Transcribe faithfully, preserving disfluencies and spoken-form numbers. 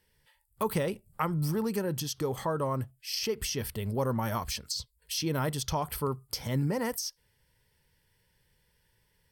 Okay, I'm really going to just go hard on shape-shifting. What are my options? She and I just talked for ten minutes.